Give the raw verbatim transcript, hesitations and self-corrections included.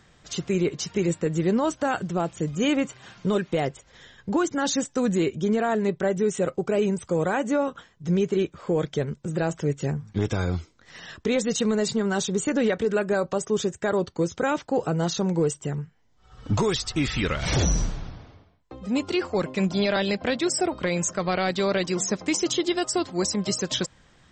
четыре четыреста девяносто двадцать девять ноль пять. Гость нашей студии — генеральный продюсер Українського радио Дмитрий Хоркин. Здравствуйте. Витаю. Прежде чем мы начнем нашу беседу, я предлагаю послушать короткую справку о нашем госте. Гость эфира. Дмитрий Хоркин, генеральный продюсер Украинского радио, родился в тысяча девятьсот восемьдесят шестом.